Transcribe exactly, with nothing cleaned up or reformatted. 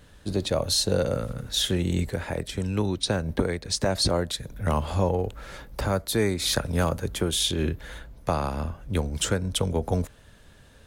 的角色是一个海军陆战队的 Staff Sergeant， 然后他最想要的就是把咏春中国功夫